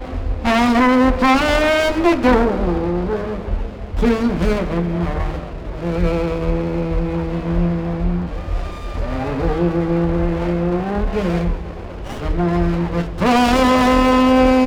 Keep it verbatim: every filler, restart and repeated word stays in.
Time to go to heaven. Oh, yeah. Someone would call.